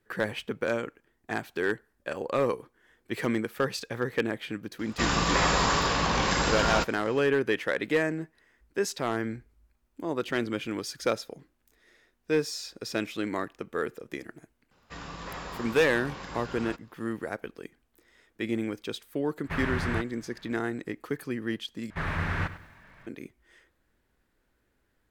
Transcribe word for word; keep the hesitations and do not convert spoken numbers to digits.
crashed about after L O, becoming the first ever connection between two computers. About half an hour later, they tried again. This time, well, the transmission was successful. This essentially marked the birth of the internet. From there, ARPANET grew rapidly. Beginning with just four computers in nineteen sixty-nine, it quickly reached the seventy.